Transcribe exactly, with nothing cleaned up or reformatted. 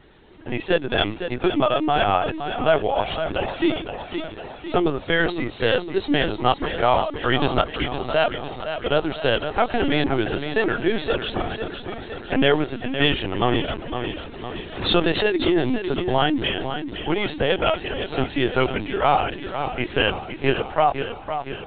And he said to them, he looked upon my eyes, and I washed, and I see. Some of the Pharisees said, this man is not from God, for he does not keep the Sabbath. But others said, how can a man who is a sinner do such signs? And there was a division among them. So they said again to the blind man, what do you say about him, since he has opened your eyes? He said, he is a prophet.